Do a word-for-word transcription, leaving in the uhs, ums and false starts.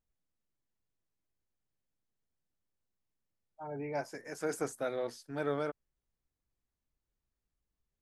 No me digas, eso es hasta los mero mero.